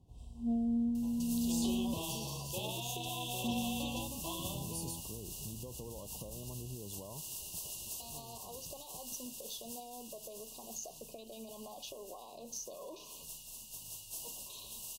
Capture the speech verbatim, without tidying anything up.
This is great. You built a little aquarium under here as well? Uh, I was going to add some fish in there, but they were kind of suffocating, and I'm not sure why, so...